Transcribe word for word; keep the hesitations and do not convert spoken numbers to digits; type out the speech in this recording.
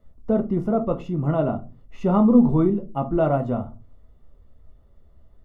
तर तिसरा पक्षी म्हणाला, शहामृग होईल आपला राजा.